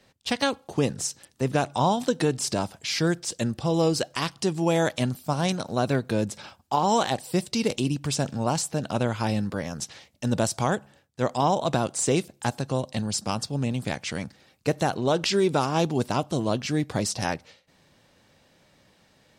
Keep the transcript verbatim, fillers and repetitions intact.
Check out Quince. They've got all the good stuff, shirts and polos, activewear, and fine leather goods, all at fifty to eighty percent less than other high-end brands. And the best part? They're all about safe, ethical, and responsible manufacturing. Get that luxury vibe without the luxury price tag.